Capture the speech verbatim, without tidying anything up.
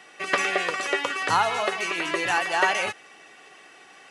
आओ दिल राजा रे।